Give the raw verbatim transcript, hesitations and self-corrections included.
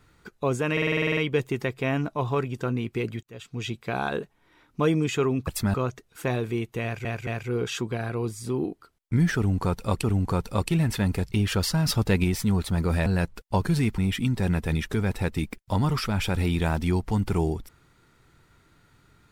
A zenei betéteken a Hargita Népi Együttes muzsikál. Mai műsorunkat felvételről sugározzuk. Műsorunkat a korunkat a kilencvenkettő és a száz hat egész nyolc megahertz lett, a középen és interneten is követhetik, a marosvásárhelyi rádió pont ro-t.